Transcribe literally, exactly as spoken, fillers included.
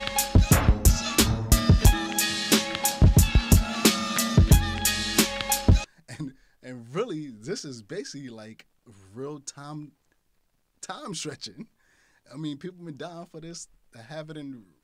And and really, this is basically like real time time stretching. I mean, people been dying for this to have it in